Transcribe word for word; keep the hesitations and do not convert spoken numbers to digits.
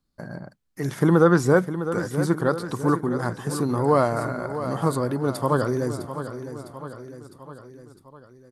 الفيلم ده بالذات الفيلم ده فيه بالذات ذكريات الطفولة كلها، تحس ان هو من واحنا صغيرين بنتفرج عليه لازم.